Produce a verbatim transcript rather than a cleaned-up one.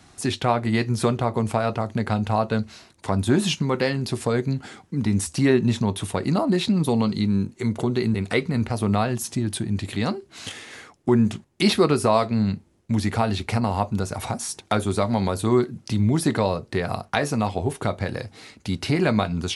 zig Tage, jeden Sonntag und Feiertag eine Kantate, französischen Modellen zu folgen, um den Stil nicht nur zu verinnerlichen, sondern ihn im Grunde in den eigenen Personalstil zu integrieren. Und ich würde sagen, musikalische Kenner haben das erfasst. Also sagen wir mal so, die Musiker der Eisenacher Hofkapelle, die Telemann, das